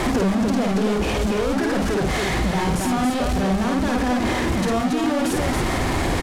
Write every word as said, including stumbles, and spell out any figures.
തൊണ്ണൂറ്റി രണ്ടിലെ ലോകകപ്പിൽ ബാറ്റ്സ്മാനെ റണ്ണൌട്ടാക്കാൻ ജോണ്ടി റോഡ്സ്